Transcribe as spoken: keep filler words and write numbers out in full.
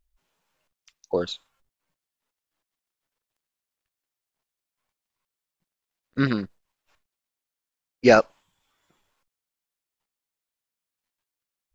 Of course. Hmm. Yep.